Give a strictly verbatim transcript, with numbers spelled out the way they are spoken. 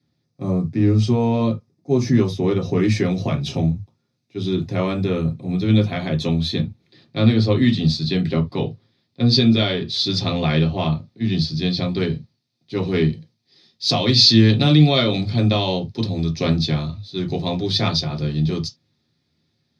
呃，比如说过去有所谓的回旋缓冲，就是台湾的我们这边的台海中线，那那个时候预警时间比较够，但是现在时常来的话，预警时间相对就会少一些。那另外我们看到不同的专家是国防部下辖的研究